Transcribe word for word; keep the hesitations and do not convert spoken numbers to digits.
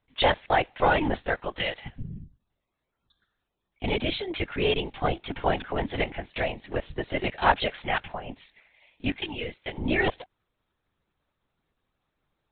just like drawing the circle did. In addition to creating point-to-point coincident constraints with specific object snap points, you can use the nearest